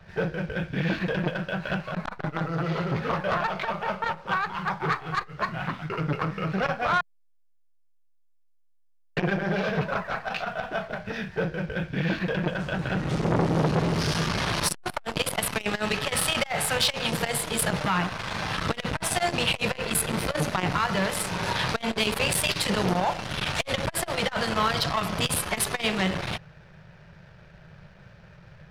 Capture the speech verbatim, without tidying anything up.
From this experiment, we can see that social influence is applied. When a person's behavior is influenced by others, when they face it to the wall, and the person without the knowledge of this experiment